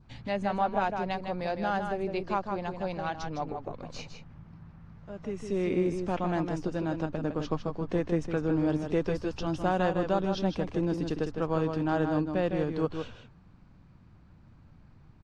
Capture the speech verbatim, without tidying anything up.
ne znam, obrati nekome od nas da vidi kako i na koji način mogu pomoći. Ti si iz parlamenta studenata Pedagoškog fakulteta ispred Univerziteta Istočno Sarajevo. Da li još neke aktivnosti ćete sprovoditi u narednom periodu?